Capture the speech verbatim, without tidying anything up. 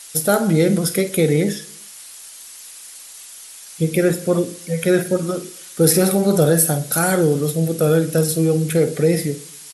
Están bien, ¿vos qué querés? ¿Qué querés por, qué querés por, lo- pues que los computadores están caros, los computadores ahorita han subido mucho de precio.